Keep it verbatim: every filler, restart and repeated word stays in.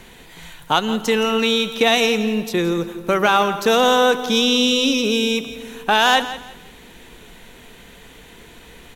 until he came to Peralta Keep. And